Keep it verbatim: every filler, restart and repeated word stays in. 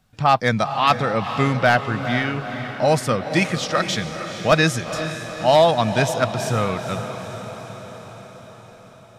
Pop and the author of Boom Bap Review. Also, deconstruction. What is it? All on this episode of